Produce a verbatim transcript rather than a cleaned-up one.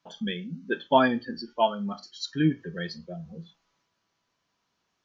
mean that biointensive farming must exclude the raising of animals.